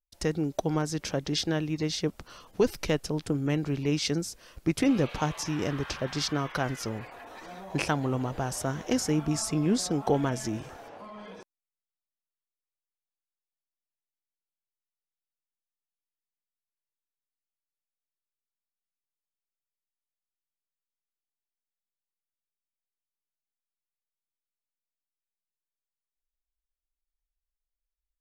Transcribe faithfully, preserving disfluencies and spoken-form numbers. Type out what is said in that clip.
Nkomazi traditional leadership with cattle to mend relations between the party and the traditional council. Nhlamulo Mabasa, S A B C News, Nkomazi.